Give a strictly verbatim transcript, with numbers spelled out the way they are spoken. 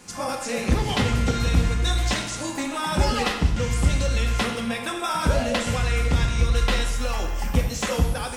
Party. Come on. Mingling with them chicks who be modeling. No singling from the Magnum modeling. While everybody on the dance floor get this soul out.